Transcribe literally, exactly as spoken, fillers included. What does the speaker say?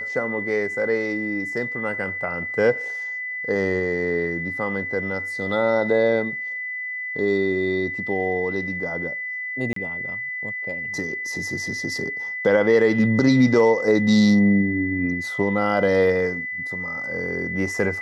Diciamo che sarei sempre una cantante eh, di fama internazionale, eh, tipo Lady Gaga. Lady Gaga, ok. Sì, sì, sì, sì, sì, sì. Per avere il brivido eh, di suonare, insomma, eh, di essere